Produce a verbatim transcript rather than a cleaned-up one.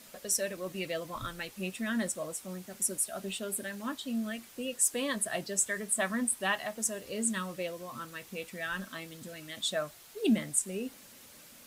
episode. It will be available on my Patreon, as well as full-length episodes to other shows that I'm watching, like The Expanse. I just started Severance. That episode is now available on my Patreon. I'm enjoying that show immensely.